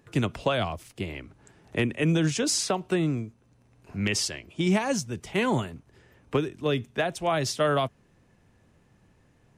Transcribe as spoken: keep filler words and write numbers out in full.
in a playoff game. And and there's just something missing. He has the talent, but like that's why I started off